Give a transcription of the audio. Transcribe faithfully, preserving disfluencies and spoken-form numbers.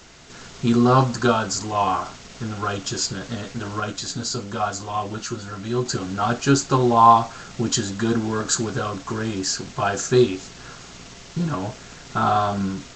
He loved God's law and the righteousness, and the righteousness of God's law, which was revealed to him. Not just the law, which is good works without grace by faith. You know, um,